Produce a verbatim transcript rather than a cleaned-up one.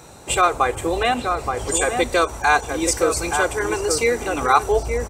Shot by Toolman, Shot by Toolman, which I picked up at the East Coast Slingshot Tournament this year in the raffle.